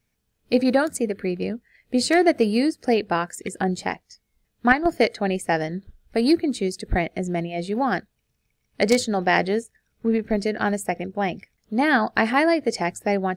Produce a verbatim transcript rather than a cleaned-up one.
If you don't see the preview, be sure that the Use Plate box is unchecked. Mine will fit twenty-seven, but you can choose to print as many as you want. Additional badges will be printed on a second blank. Now I highlight the text that I want